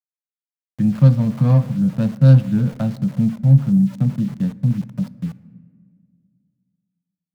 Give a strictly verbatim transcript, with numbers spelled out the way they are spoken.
Une fois encore, le passage de à se comprend comme une simplification du tracé.